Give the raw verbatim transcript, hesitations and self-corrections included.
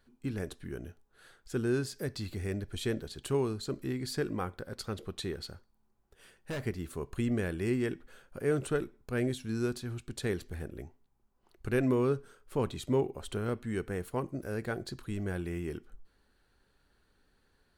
i landsbyerne, således at de kan hente patienter til toget, som ikke selv magter at transportere sig. Her kan de få primær lægehjælp og eventuelt bringes videre til hospitalsbehandling. På den måde får de små og større byer bag fronten adgang til primær lægehjælp.